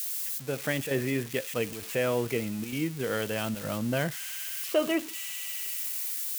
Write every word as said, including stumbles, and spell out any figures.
the franchisees get, like, with sales getting leads, or are they on their own there? So there's